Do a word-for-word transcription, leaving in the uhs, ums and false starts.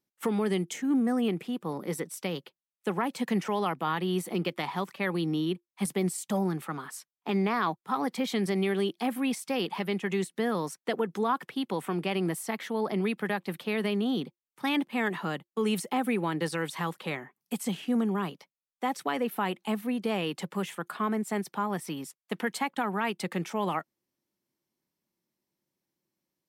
for more than two million people is at stake. The right to control our bodies and get the health care we need has been stolen from us. And now, politicians in nearly every state have introduced bills that would block people from getting the sexual and reproductive care they need. Planned Parenthood believes everyone deserves health care. It's a human right. That's why they fight every day to push for common sense policies that protect our right to control our